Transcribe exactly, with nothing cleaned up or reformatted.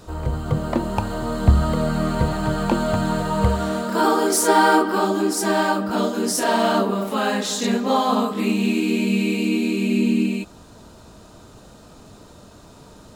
Колесо, колесо, колесо в ваші могли.